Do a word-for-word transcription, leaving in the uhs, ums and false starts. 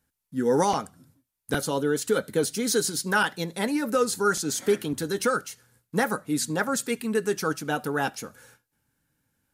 you are wrong. That's all there is to it, because Jesus is not in any of those verses speaking to the church. Never. He's never speaking to the church about the rapture.